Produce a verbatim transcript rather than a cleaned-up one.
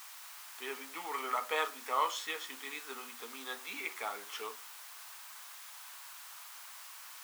Per ridurre la perdita ossea si utilizzano vitamina D e calcio.